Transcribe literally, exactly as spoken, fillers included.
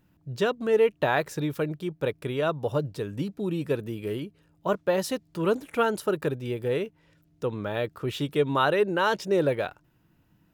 जब मेरे tax refund की प्रक्रिया बहुत जल्दी पूरी कर दी गई और पैसे तुरंत ट्रांसफ़र कर दिए गए तो मैं खुशी के मारे नाचने लगा।